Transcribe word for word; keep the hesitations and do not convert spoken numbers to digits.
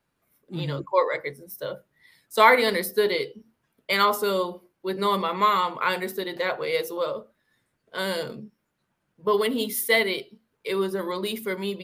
you mm-hmm. know, court records and stuff. So I already understood it. And also with knowing my mom, I understood it that way as well. Um, but when he said it, it was a relief for me